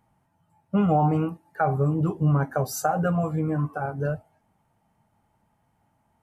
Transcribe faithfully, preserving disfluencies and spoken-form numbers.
Um homem cavando uma calçada movimentada.